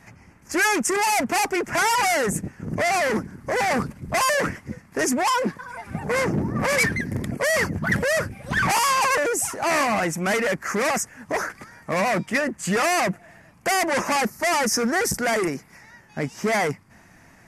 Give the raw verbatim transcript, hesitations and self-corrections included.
Three, two, one, Poppy Powers! Oh, oh, oh! There's one! Oh, oh, oh, oh, oh, he's, oh, he's made it across. Oh, oh, good job! Double high five for this lady. Okay.